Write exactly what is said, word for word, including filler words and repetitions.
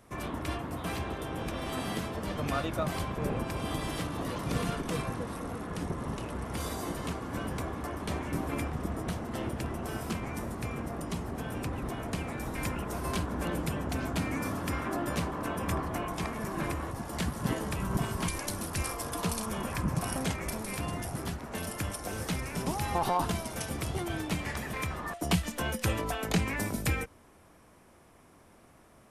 Kemari Kang. Haha.